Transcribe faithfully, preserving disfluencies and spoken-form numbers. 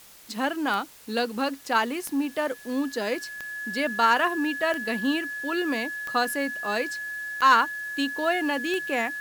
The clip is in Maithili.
झरना लगभग चालीस मीटर ऊँच अछि जे बारह मीटर गहींर पुलमे खसैत अछि आ तीकोय नदीकेँ